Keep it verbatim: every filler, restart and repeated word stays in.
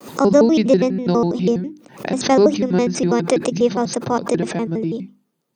Although we didn't know him, as fellow humans we wanted to give our support to the family.